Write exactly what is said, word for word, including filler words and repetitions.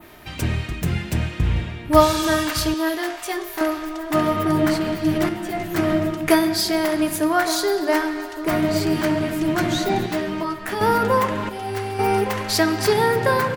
我们亲爱的天父，我们亲爱的天父，感谢你赐我食粮，感谢你赐我食粮，我渴慕你，想见到